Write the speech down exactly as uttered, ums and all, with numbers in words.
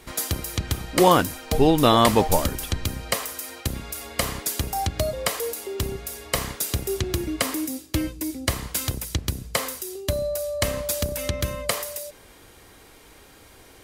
one. Pull knob apart.